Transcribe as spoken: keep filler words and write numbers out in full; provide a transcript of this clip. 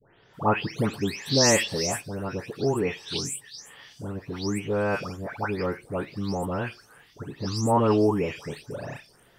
I could simply snare here, and then I go to audio suite, and I go to reverb, and I get audio plate mono, because it's a mono audio software.